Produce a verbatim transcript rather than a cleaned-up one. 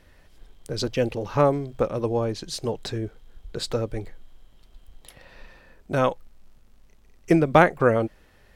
There's a gentle hum, but otherwise it's not too disturbing. Now, in the background,